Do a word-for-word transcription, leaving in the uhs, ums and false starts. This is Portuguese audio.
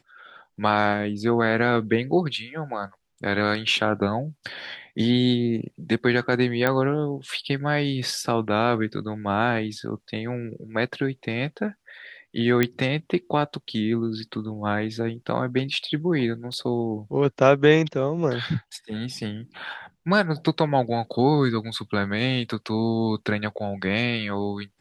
Mas eu era bem gordinho, mano. Era inchadão. E depois da academia, agora eu fiquei mais saudável e tudo mais. Eu tenho um um metro e oitenta e oitenta e quatro quilos e tudo mais. Aí, então é bem distribuído. Eu não sou. Pô, tá bem então, mano. Sim, sim. Mano, tu toma alguma coisa, algum suplemento? Tu treina com alguém? Ou